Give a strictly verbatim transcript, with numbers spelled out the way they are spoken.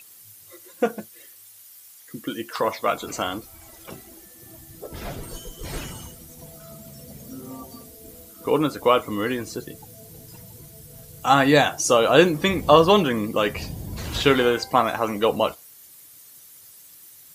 Completely crushed Ratchet's hand. Coordinates acquired from Meridian City. Ah, yeah. So I didn't think. I was wondering, like, surely this planet hasn't got much